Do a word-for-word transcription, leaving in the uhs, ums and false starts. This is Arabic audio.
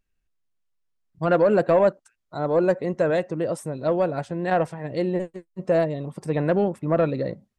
وانا بقول لك اهوت، انا بقول لك انت بعته ليه اصلا الاول عشان نعرف احنا ايه اللي انت يعني المفروض تتجنبه في المره اللي جايه.